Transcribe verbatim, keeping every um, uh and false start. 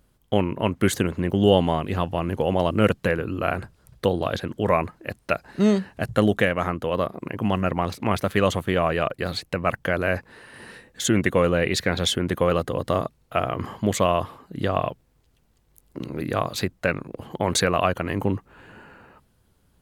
on, on pystynyt niin kuin luomaan ihan vaan niin kuin omalla nörtteilyllään tollaisen uran, että, mm. että lukee vähän tuota niin kuin mannermaista filosofiaa ja, ja sitten värkkäilee, syntikoilee iskänsä syntikoilla tuota, ää, musaa ja, ja sitten on siellä aika niin kuin